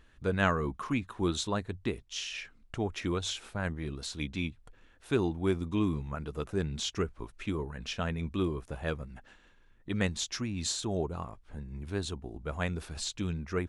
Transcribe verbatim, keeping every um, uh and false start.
The narrow creek was like a ditch, tortuous, fabulously deep, filled with gloom under the thin strip of pure and shining blue of the heaven. Immense trees soared up, invisible behind the festooned drapery